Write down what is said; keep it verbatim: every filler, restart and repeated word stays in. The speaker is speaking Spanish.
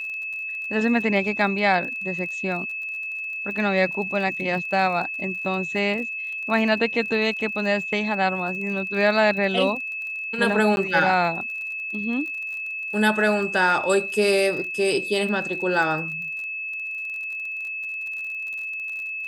Entonces me tenía que cambiar de sección porque no había cupo en la que ya estaba. Entonces, imagínate que tuve que poner seis alarmas. Si no tuviera la de Ey, reloj, no una las pregunta, pudiera. Ujú. una pregunta. Hoy, ¿qué, qué, quiénes matriculaban?